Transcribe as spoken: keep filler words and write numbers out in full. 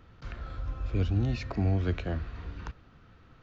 вернись к музыке